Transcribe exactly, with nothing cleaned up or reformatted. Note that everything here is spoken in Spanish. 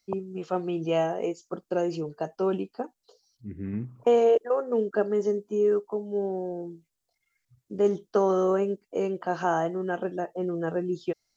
y mi familia es por tradición católica, Ujú. pero nunca me he sentido como del todo en- encajada en una, rela- en una religión.